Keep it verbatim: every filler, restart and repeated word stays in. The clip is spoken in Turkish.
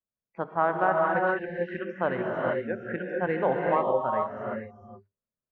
Tatarlar kaçırıp Kırım Sarayı'nı sarıyor. Kırım Sarayı da Osmanlı Sarayı'nı sarıyor.